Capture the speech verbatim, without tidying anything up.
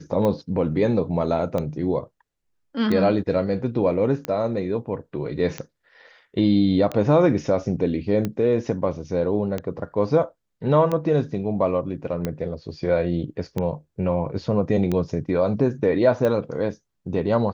estamos volviendo como a la edad antigua, que era Ujú. literalmente tu valor estaba medido por tu belleza. Y a pesar de que seas inteligente, sepas hacer una que otra cosa, no, no tienes ningún valor literalmente en la sociedad y es como, no, eso no tiene ningún sentido. Antes debería ser al revés. Deberíamos